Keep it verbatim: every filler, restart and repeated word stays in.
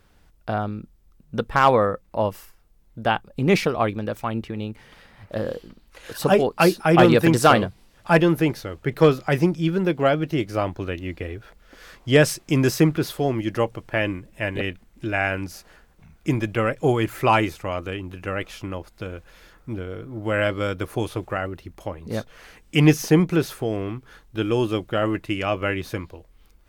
um, the power of that initial argument that fine-tuning uh, supports I, I, I don't idea of a designer. So. I don't think so, because I think even the gravity example that you gave, yes, in the simplest form, you drop a pen and yep. it lands in the direct, or it flies rather in the direction of the the wherever the force of gravity points. Yep. In its simplest form, the laws of gravity are very simple.